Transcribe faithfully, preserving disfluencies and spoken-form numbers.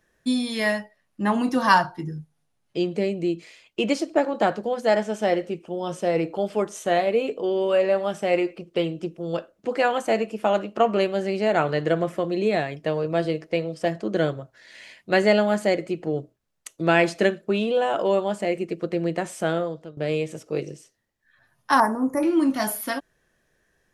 ia, não muito rápido. Entendi. E deixa eu te perguntar, tu considera essa série tipo uma série comfort série ou ela é uma série que tem tipo um... Porque é uma série que fala de problemas em geral, né? Drama familiar. Então eu imagino que tem um certo drama. Mas ela é uma série tipo mais tranquila ou é uma série que tipo tem muita ação também, essas coisas? Ah, não tem muita ação,